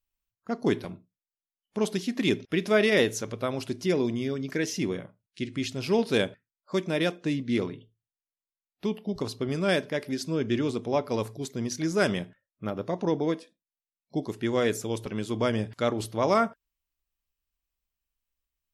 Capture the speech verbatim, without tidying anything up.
Какой там? Просто хитрит, притворяется, потому что тело у нее некрасивое, кирпично-желтое, хоть наряд-то и белый. Тут Кука вспоминает, как весной береза плакала вкусными слезами. Надо попробовать. Кука впивается острыми зубами в кору ствола.